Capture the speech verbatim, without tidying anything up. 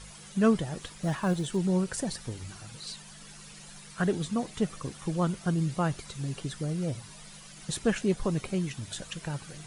No doubt their houses were more accessible than ours, and it was not difficult for one uninvited to make his way in, especially upon occasion of such a gathering.